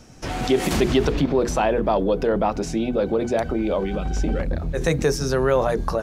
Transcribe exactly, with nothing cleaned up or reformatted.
Get, to get the people excited about what they're about to see. Like, what exactly are we about to see right now? I think this is a real hype clip.